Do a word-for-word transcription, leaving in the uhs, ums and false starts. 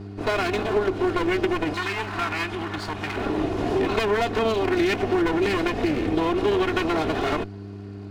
Sir அணிந்து கொள்ள வேண்டும் என்ற நிலையில் நான் அணிந்து கொண்டு சொன்னேன். எந்த விளக்கமும் அவர்கள் ஏற்றுக்கொள்ளவில்லை. எனக்கு இந்த ஒன்பது வருடங்களாக தரம்